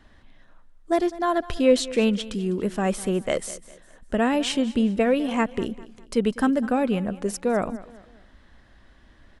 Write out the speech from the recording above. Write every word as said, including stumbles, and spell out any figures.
Let it not appear strange to you if I say this, but I should be very happy to become the guardian of this girl.